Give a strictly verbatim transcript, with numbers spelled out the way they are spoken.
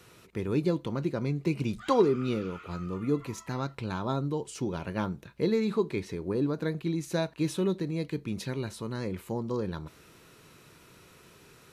pero ella automáticamente gritó de miedo cuando vio que estaba clavando su garganta. Él le dijo que se vuelva a tranquilizar, que solo tenía que pinchar la zona del fondo de la mano.